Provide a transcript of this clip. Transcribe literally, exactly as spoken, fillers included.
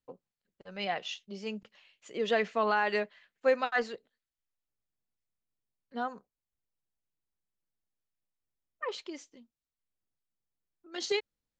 Também acho. Dizem que eu já ia falar, eh, foi mais. Não, acho que isso. Mas sim.